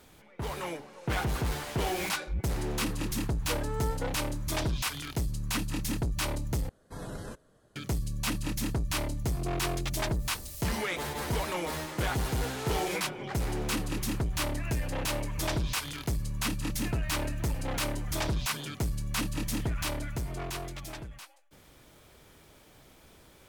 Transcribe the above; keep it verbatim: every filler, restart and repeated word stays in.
Got no backbone. You ain't got no backbone.